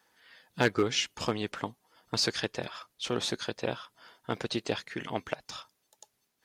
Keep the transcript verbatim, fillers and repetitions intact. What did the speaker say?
À gauche, premier plan, un secrétaire, sur le secrétaire, un petit Hercule en plâtre.